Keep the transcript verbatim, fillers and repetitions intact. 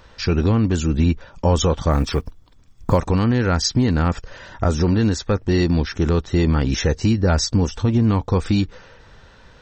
شدگان به زودی آزاد خواهند شد. کارکنان رسمی نفت از جمله نسبت به مشکلات معیشتی، دستمزدهای ناکافی